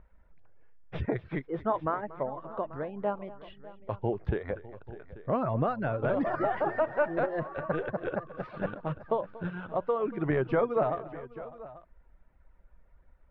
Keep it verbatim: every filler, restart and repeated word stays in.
It's not my fault. I've got brain damage. Oh dear. Right, on that note then. I thought I thought it was going to be a joke, that.